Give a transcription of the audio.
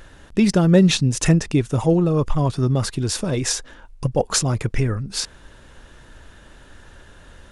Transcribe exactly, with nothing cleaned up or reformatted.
These dimensions tend to give the whole lower part of the muscular's face a box-like appearance.